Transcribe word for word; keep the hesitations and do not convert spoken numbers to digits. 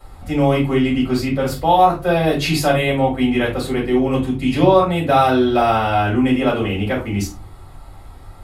Noi quelli di Così per Sport ci saremo qui in diretta su Rete uno tutti i giorni dal lunedì alla domenica, quindi